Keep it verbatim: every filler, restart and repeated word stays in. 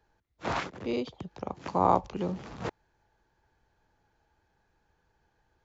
песня про каплю